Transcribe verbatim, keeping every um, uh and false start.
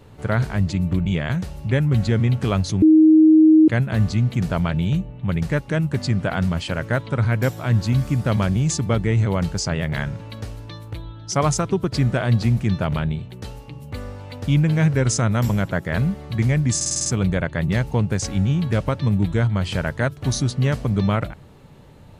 Terah anjing dunia, dan menjamin kelangsungan anjing Kintamani, meningkatkan kecintaan masyarakat terhadap anjing Kintamani sebagai hewan kesayangan. Salah satu pecinta anjing Kintamani, Inengah Darsana mengatakan, dengan diselenggarakannya kontes ini dapat menggugah masyarakat khususnya penggemar